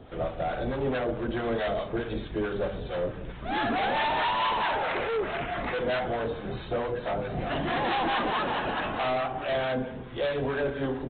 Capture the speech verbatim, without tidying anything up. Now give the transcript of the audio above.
about that. And then, you know, we're doing a Britney Spears episode. And that voice is so exciting. uh, and, yeah, we're going to do